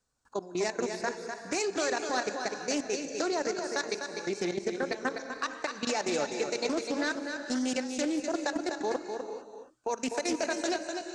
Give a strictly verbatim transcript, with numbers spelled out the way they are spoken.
comunidad rusa, dentro de la cual está desde la historia de los Andes, como dicen en ese programa, hasta el día de hoy, que tenemos una inmigración importante por, por, por diferentes razones